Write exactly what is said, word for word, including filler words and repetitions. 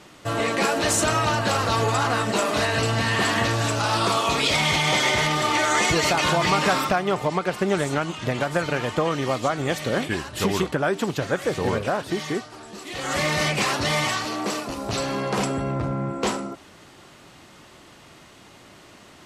You got me so I don't know what I'm doing. Oh yeah. Pues a Juanma Castaño, Juanma Castaño le, engan, le encanta el reggaetón y Bad Bunny esto, ¿eh? Sí, seguro. Sí, sí, te lo ha dicho muchas veces, seguro. De verdad, sí, sí.